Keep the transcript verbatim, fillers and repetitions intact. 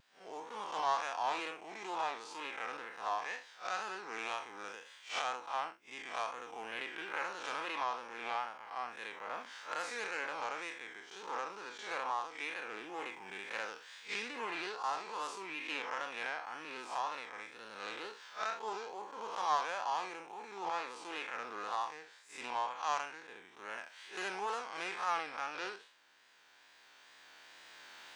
ஆயிரம் கோடி ரூபாய் வசூலை கடந்துள்ளதாக சினிமா வட்டாரங்கள் தெரிவித்துள்ளன. இதன் மூலம் அமீர் கானின் தங்கள்